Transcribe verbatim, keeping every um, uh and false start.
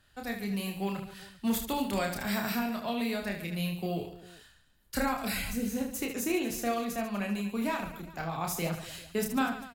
Jotenkin niin kuin, musta tuntuu, että hän oli jotenkin niin kuin, tra- siis, sille se oli semmoinen niin kuin järkyttävä asia. Ja sit mä